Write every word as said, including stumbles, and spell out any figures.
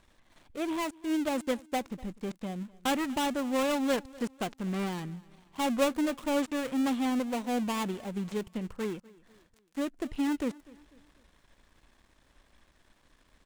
It has seemed as if such a petition, uttered by the royal lips to such a man, had broken the treasure in the hand of the whole body of Egyptian priests, stripped the panthers